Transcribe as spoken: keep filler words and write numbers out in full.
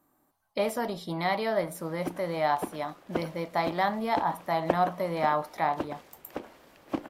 Es originario del sudeste de Asia, desde Tailandia hasta el norte de Australia.